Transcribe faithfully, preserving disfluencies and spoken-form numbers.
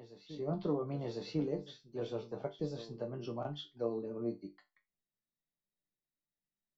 S'hi van trobar mines de sílex i els artefactes d'assentaments humans del neolític.